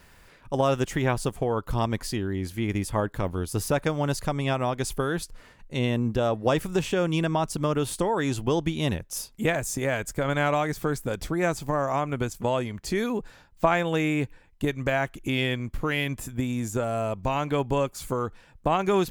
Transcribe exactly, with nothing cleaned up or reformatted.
a lot of the Treehouse of Horror comic series via these hardcovers. The second one is coming out August first, and uh, wife of the show, Nina Matsumoto's stories will be in it. Yes, yeah, it's coming out August first. The Treehouse of Horror Omnibus Volume two, finally getting back in print. These uh, Bongo books for Bongo's